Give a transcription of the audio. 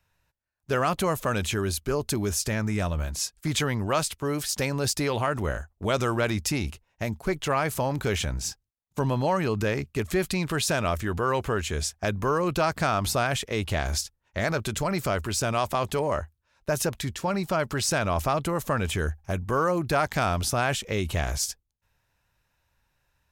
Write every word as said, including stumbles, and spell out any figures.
Their outdoor furniture is built to withstand the elements, featuring rust-proof stainless steel hardware, weather-ready teak, and quick-dry foam cushions. For Memorial Day, get fifteen percent off your Burrow purchase at burrow.com slash ACAST and up to twenty-five percent off outdoor. That's up to twenty-five percent off outdoor furniture at burrow.com slash ACAST.